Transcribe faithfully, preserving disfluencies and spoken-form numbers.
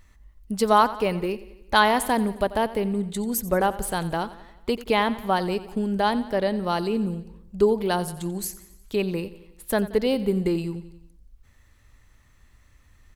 ਜਵਾਕ ਕਹਿੰਦੇ, ਤਾਇਆ ਸਾਨੂੰ ਪਤਾ ਤੈਨੂੰ ਜੂਸ ਬੜਾ ਪਸੰਦ ਆ ਤੇ ਕੈਂਪ ਵਾਲੇ ਖ਼ੂਨਦਾਨ ਕਰਨ ਵਾਲੇ ਨੂੰ ਦੋ ਗਲਾਸ ਜੂਸ, ਕੇਲੇ, ਸੰਤਰੇ ਦਿੰਦੇ ਯੂ.